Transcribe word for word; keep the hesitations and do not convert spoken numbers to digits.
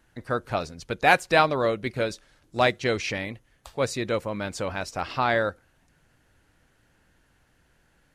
and Kirk Cousins. But that's down the road because, like Joe Schoen, Kwesi Adofo-Mensah has to hire